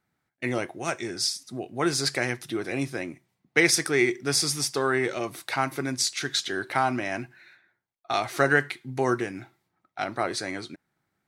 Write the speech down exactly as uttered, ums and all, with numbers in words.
And you're like, what is, what does this guy have to do with anything? Basically, this is the story of confidence trickster, con man, uh, Frederick Borden. I'm probably saying his name.